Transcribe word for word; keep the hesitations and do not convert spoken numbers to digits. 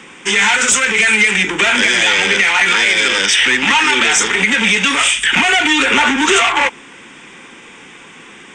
Ya harus sesuai dengan yang dibebankan, nggak yeah, mungkin yang lain-lain. Yeah, yeah, mana bahasa sprintingnya begitu kok? Mana Nabi Musa apa?